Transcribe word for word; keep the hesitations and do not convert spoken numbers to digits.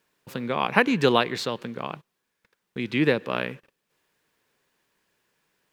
in God. How do you delight yourself in God? Well, you do that by